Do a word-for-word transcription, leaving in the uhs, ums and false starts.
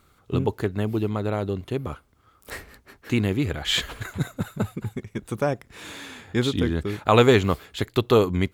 Lebo keď nebude mať rád on teba, ty nevyhráš. Je to tak. Je to Čiže, tak to... Ale vieš, no, však toto, my